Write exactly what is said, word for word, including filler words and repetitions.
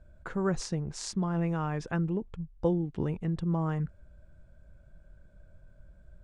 caressing, smiling eyes and looked boldly into mine.